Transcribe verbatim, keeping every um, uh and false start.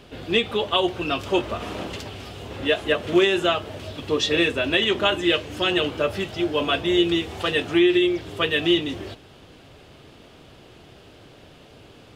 niko au kuna kopa ya, ya kuweza kutosheleza, na hiyo kazi ya kufanya utafiti wa madini, kufanya drilling, kufanya nini